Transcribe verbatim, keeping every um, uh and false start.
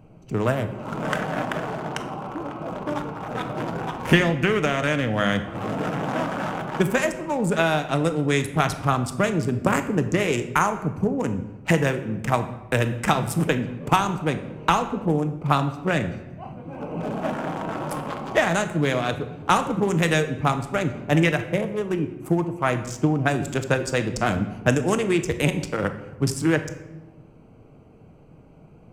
Too late. He'll do that anyway. The festival's uh, a little ways past Palm Springs, and back in the day, Al Capone hid out in Cal, uh, Cal Springs, Palm Springs. Al Capone, Palm Springs. Yeah, that's the way I put it. Al Capone hid out in Palm Springs, and he had a heavily fortified stone house just outside the town, and the only way to enter was through a